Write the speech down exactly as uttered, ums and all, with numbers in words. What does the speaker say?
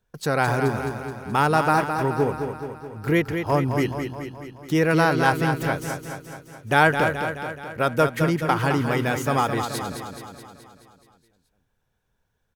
चराहरूमा Malabar trogon, great hornbill, Kerala लाफिङ थ्रस, darter र दक्षिणी पहाडी मैना समावेश छन्।